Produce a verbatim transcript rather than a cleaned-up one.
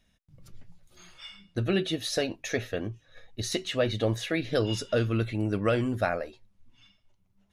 The village of Saint Tryphon is situated on three hills overlooking the Rhone valley.